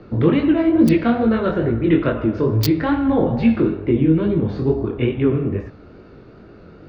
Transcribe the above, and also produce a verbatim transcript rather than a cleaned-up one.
どれぐらいの時間の長さで見るかっていう、その時間の軸っていうのにもすごくよるんです。